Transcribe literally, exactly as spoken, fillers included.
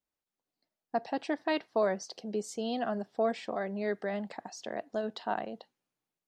A petrified forest can be seen on the foreshore near Brancaster at low tide.